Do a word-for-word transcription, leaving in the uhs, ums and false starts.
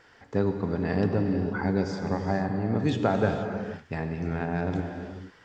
محتاجه كبني آدم، وحاجة الصراحة يعني مفيش بعدها. يعني ما